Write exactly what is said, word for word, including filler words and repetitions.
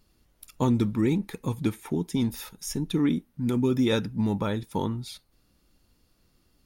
On the brink of the fourteenth century, nobody had mobile phones.